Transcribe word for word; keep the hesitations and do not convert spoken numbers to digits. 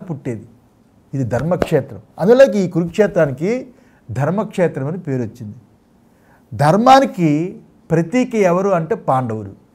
పుట్టేది. ఇది ధర్మక్షేత్రం. అందులోకి ఈ కురుక్షేత్రానికి ధర్మక్షేత్రం అని పేరు వచ్చింది. ధర్మానికి ప్రతీక ఎవరు అంటే పాండవులు.